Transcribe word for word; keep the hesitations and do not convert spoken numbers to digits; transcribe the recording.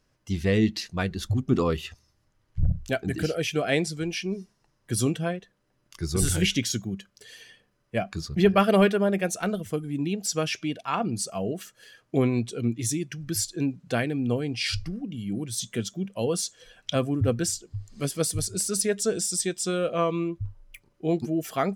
die Welt meint es gut mit euch. Ja, wir können euch nur eins wünschen, Gesundheit. Gesundheit. Das ist das wichtigste Gut. Ja, Gesundheit. Wir machen heute mal eine ganz andere Folge. Wir nehmen zwar spät abends auf und ähm, ich sehe, du bist in deinem neuen Studio. Das sieht ganz gut aus, äh, wo du da bist. Was, was, was ist das jetzt? Ist das jetzt ähm, irgendwo Frank